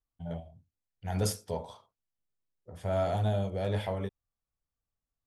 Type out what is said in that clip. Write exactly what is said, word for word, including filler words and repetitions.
آه، من هندسة الطاقة. فأنا بقالي حوالي